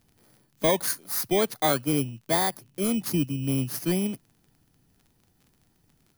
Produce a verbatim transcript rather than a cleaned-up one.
Folks, sports are getting back into the mainstream.